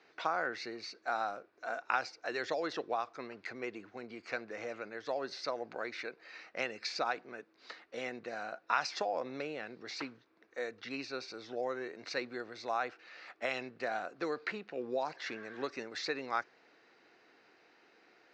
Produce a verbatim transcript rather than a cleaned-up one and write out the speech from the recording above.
Pyres is, uh, I, I, there's always a welcoming committee when you come to heaven. There's always celebration and excitement. And uh, I saw a man receive uh, Jesus as Lord and Savior of his life. And uh, there were people watching and looking. They were sitting like